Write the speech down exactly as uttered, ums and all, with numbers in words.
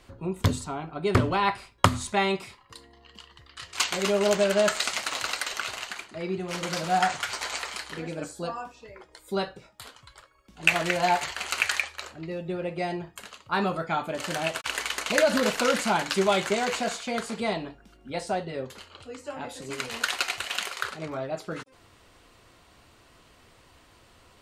oomph this time. I'll give it a whack, spank. Maybe do a little bit of this. Maybe do a little bit of that. Maybe give it a flip. Flip. And then I'll do that. And do, do it again. I'm overconfident tonight. Maybe I'll do it a third time. Do I dare chest chance again? Yes, I do. Please don't. Absolutely. Anyway, that's pretty...